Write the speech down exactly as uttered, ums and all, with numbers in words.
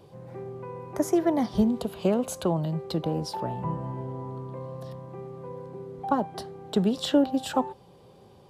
There's even a hint of hailstone in today's rain. But to be truly tropical,